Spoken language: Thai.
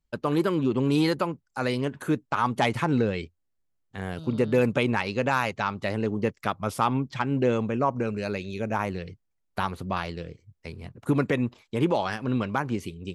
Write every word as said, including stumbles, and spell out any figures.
ตรงนี้ต้องอยู่ตรงนี้แล้วต้องอะไรเงี้ยคือตามใจท่านเลยอ่าคุณจะเดินไปไหนก็ได้ตามใจท่านเลยคุณจะกลับมาซ้ำชั้นเดิมไปรอบเดิมหรืออะไรอย่างงี้ก็ได้เลยตามสบายเลยอะไรเงี้ยคือมันเป็นอย่างที่บอกฮะมันเหมือนบ้านผีสิงจริง